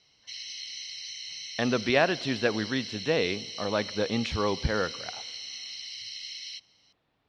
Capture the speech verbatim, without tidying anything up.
And the Beatitudes that we read today are like the intro paragraph.